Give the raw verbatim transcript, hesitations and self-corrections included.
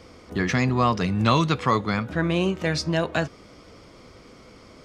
They're trained well, they know the program. For me, there's no other